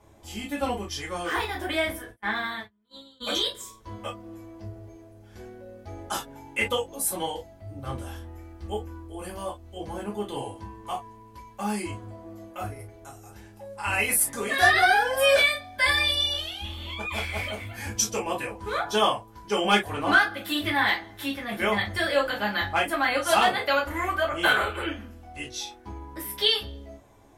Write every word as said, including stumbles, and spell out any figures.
聞いてたのと違う。はい、な、とりあえずさん、に、いち。あ、あ、えっとそのなんだ、お俺はお前のことをあ愛愛あ愛救いたいな。絶対ちょっと待てよ。じゃあじゃあお前これな。待って、聞いてない聞いてない聞いてない。ちょっとよくわかんない。はい、ちょ、まあよくわかんないって思った。いち。好き。